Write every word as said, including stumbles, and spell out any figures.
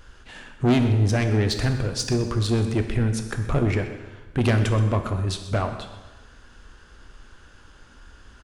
who even in his angriest temper still preserved the appearance of composure, began to unbuckle his belt.